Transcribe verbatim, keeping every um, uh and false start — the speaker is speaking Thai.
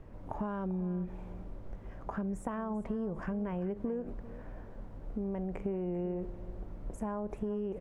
ความความเศร้าที่อยู่ข้างในลึกๆมันคือเศร้าที่